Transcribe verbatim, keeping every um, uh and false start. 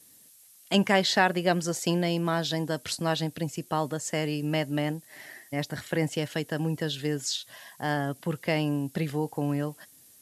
encaixar, digamos assim, na imagem da personagem principal da série Mad Men. Esta referência é feita muitas vezes uh, por quem privou com ele.